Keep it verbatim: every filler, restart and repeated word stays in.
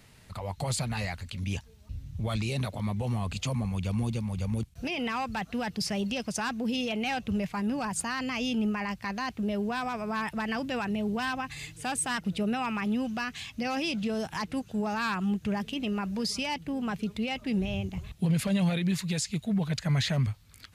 akawakosa naye akakimbia. Walienda kwa maboma wakichoma moja moja moja moja. Mimi naomba tu atusaidie kwa sababu hii eneo tumefamiwa sana. Hii ni mara kadhaa tumeuawa, wanaume wameuawa, sasa kuchomewa manyumba. Leo hii ndio hatukuwa mtu, lakini mabusi yetu, mafitu yetu imeenda. Wamefanya uharibifu kiasi kikubwa katika mashamba.